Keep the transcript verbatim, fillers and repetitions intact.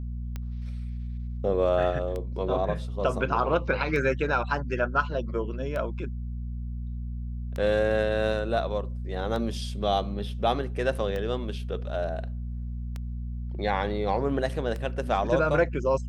ما, ب... ما طب بعرفش خالص طب عن الموضوع. اتعرضت لحاجه زي كده، او حد لمح لك باغنيه او كده؟ أه لا برضه يعني انا مش ب... مش بعمل كده، فغالبا مش ببقى يعني عمري من الاخر ما دخلت في مش بتبقى علاقة. مركز اصلا.